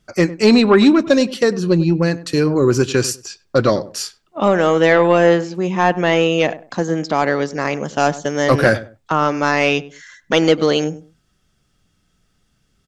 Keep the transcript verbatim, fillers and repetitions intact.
And Amy, were you with any kids when you went too, or was it just adults? Oh no, there was. We had my cousin's daughter was nine with us, and then okay. um, my my nibbling